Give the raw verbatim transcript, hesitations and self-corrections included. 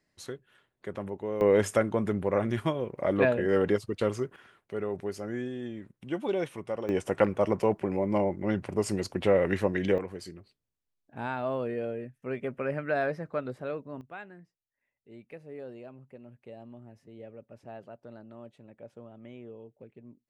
sí, que tampoco es tan contemporáneo a lo que Claro. debería escucharse, pero pues a mí yo podría disfrutarla y hasta cantarla a todo pulmón, no, no me importa si me escucha mi familia o los vecinos. Ah, obvio, obvio. Porque, por ejemplo, a veces cuando salgo con panas, y qué sé yo, digamos que nos quedamos así ya para pasar el rato en la noche en la casa de un amigo o cualquier